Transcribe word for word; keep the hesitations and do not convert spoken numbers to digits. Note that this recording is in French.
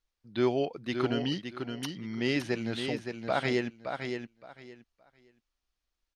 d'euros d'économie, d'économie, mais elles ne sont pas réelles, pas réelles, pas réelles.